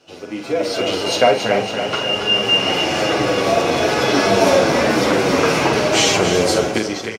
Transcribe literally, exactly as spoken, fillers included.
The B T S, which is the SkyTrain. It's a busy station.